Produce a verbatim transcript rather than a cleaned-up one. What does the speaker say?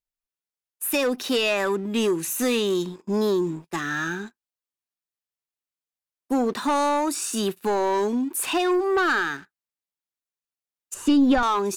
小橋流水人家，故土時風臭馬，夕陽